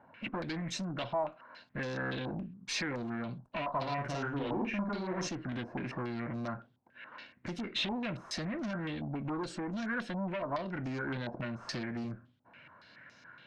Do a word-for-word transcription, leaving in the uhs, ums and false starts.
benim için daha e, şey oluyor, avantajlı oluyor. Çünkü böyle bu şekilde söylüyorum ben. Peki şey diyeceğim, senin hani böyle sorduğuna göre senin var, vardır bir yönetmen sevdiğin.